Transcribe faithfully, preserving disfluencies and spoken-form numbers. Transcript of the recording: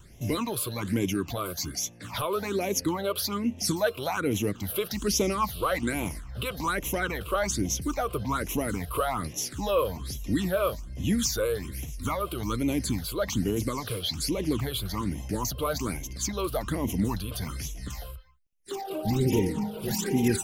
Bundle select major appliances. Holiday lights going up soon? Select ladders are up to fifty percent off right now. Get Black Friday prices without the Black Friday crowds. Lowe's. We help. You save. Valid through eleven nineteen. Selection varies by location. Select locations only. While supplies last. See Lowe's dot com for more details.